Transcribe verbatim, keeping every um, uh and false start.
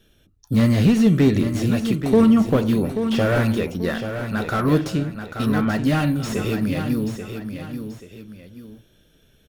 Nyanya hizi mbili zina kikonyo kwa juu cha rangi ya kijani na karoti ina majani sehemu ya juu.